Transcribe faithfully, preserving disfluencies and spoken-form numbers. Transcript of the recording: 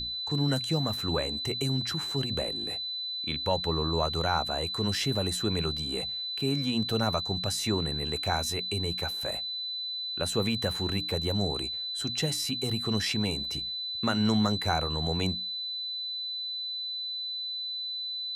con una chioma fluente e un ciuffo ribelle. Il popolo lo adorava e conosceva le sue melodie, che egli intonava con passione nelle case e nei caffè. La sua vita fu ricca di amori, successi e riconoscimenti, ma non mancarono momenti